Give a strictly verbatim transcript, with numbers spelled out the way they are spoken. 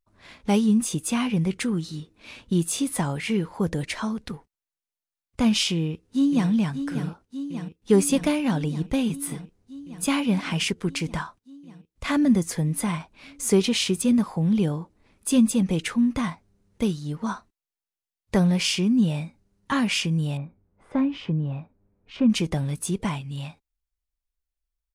来引起家人的注意，以期早日获得超度。但是阴阳两隔，有些干扰了一辈子，家人还是不知道。他们的存在随着时间的洪流渐渐被冲淡，被遗忘。等了十年、二十年、三十年，甚至等了几百年。